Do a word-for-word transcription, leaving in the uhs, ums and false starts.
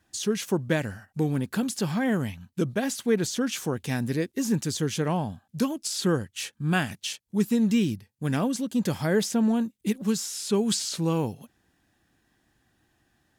Search for better. But when it comes to hiring, the best way to search for a candidate isn't to search at all. Don't search, match with Indeed. When I was looking to hire someone, it was so slow.